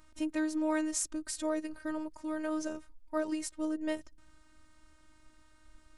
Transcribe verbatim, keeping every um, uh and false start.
I think there's more in this spook story than Colonel McClure knows of, or at least will admit.